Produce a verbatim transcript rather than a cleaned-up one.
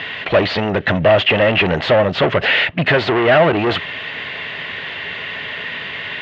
placing the combustion engine and so on and so forth. Because the reality is,